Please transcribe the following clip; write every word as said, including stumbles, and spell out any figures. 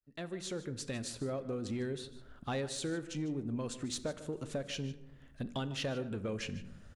In every circumstance throughout those years, I have served you with the most respectful affection and unshadowed devotion.